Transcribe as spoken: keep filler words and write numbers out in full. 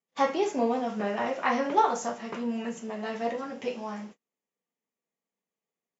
Happiest moment of my life I have a lot of happy moments in my life I don't want to pick one